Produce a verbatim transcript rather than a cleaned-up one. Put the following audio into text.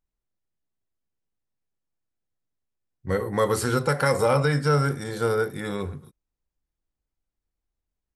Mas, mas você já está casada e já, e já e o-